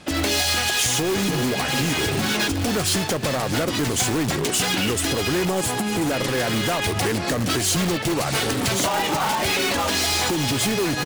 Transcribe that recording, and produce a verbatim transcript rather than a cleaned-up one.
Soy Guajiro, una cita para hablar de los sueños, los problemas y la realidad del campesino cubano. Soy Guajiro. Conducido y